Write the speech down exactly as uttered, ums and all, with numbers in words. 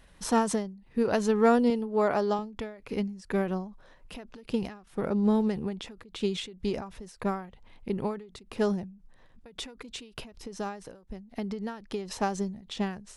Sazin, who as a ronin wore a long dirk in his girdle, kept looking out for a moment when Chokichi should be off his guard in order to kill him, but Chokichi kept his eyes open and did not give Sazin a chance.